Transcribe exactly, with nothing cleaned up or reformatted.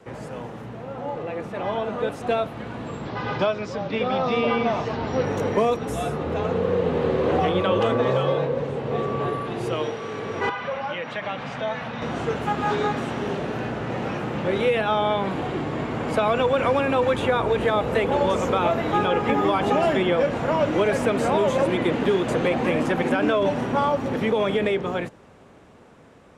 So, like I said, all the good stuff. Dozens of D V Ds, books, and you know, look, you know. So, yeah, check out the stuff. But yeah, um, so I know what I want to know what y'all what y'all think about, you know, the people watching this video. What are some solutions we can do to make things different? Because I know if you go in your neighborhood.